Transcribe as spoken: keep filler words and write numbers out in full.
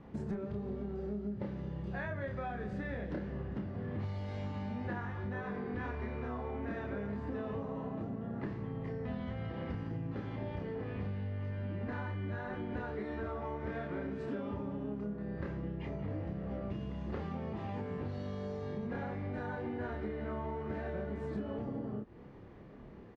Everybody sing. Knock, knock, knocking on heaven's door. Knock, knock, knocking on heaven's door. Knock, knock, knocking on heaven's door.